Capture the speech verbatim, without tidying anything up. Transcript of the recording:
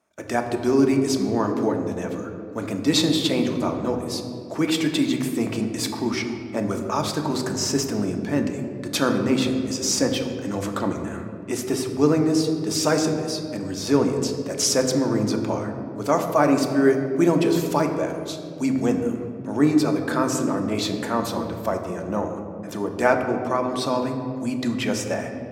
Adaptability is more important than ever. When conditions change without notice, quick strategic thinking is crucial, and with obstacles consistently impending, determination is essential in overcoming them. It's this willingness, decisiveness, and resilience that sets Marines apart. With our fighting spirit, we don't just fight battles, we win them. Marines are the constant our nation counts on to fight the unknown, and through adaptable problem solving, we do just that.